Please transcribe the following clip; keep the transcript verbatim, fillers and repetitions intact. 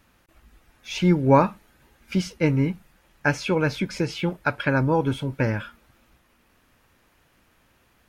Shi Hua, fils aîné, assure la succession après la mort de son père.